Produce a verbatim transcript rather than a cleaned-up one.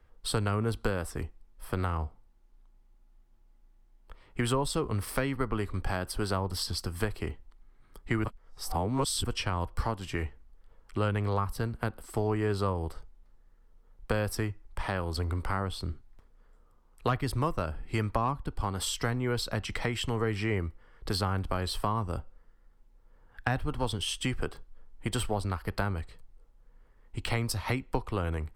so known as Bertie for now. He was also unfavourably compared to his elder sister Vicky, who was almost a child prodigy, learning Latin at four years old. Bertie pales in comparison. Like his mother, he embarked upon a strenuous educational regime designed by his father. Edward wasn't stupid, he just wasn't academic. He came to hate book learning